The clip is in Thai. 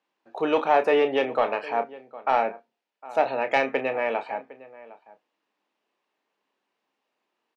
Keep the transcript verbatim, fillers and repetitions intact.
คุณลูกค้าใจเย็นๆก่อนนะครับอ่าสถานการณ์เป็นยังไงเหรอครับ